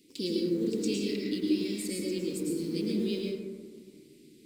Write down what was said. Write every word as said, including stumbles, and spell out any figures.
que urge y vea ser revestida de novio.